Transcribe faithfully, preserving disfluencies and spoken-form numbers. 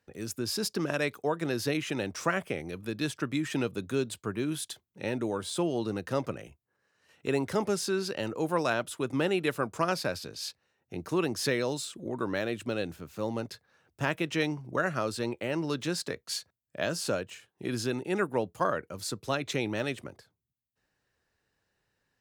is the systematic organization and tracking of the distribution of the goods produced and or sold in a company. It encompasses and overlaps with many different processes, including sales, order management and fulfillment, packaging, warehousing, and logistics. As such, it is an integral part of supply chain management.